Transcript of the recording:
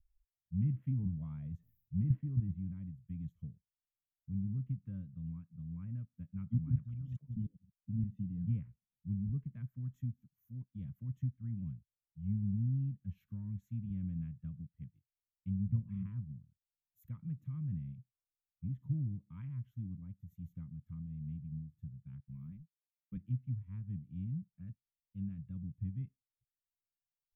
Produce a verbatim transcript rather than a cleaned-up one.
midfield-wise, midfield is United's biggest hole. When you look at the the, li- the lineup, that not the lineup, but the you need a C D M. Yeah, when you look at that four two four, yeah four two three one, you need a strong C D M in that double pivot, and you don't mm-hmm. have one. Scott McTominay, he's cool. I actually would like to see Scott McTominay maybe move to the back line, but if you have him in at in that double pivot,